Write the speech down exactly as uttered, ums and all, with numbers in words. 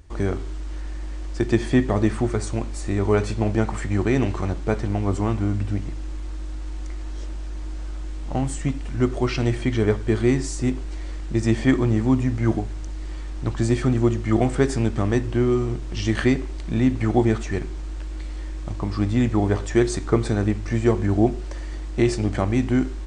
que c'était fait par défaut, de façon c'est relativement bien configuré, donc on n'a pas tellement besoin de bidouiller. Ensuite, le prochain effet que j'avais repéré, c'est les effets au niveau du bureau. Donc les effets au niveau du bureau, en fait, ça nous permet de gérer les bureaux virtuels. Donc, comme je vous l'ai dit, les bureaux virtuels, c'est comme si on avait plusieurs bureaux, et ça nous permet de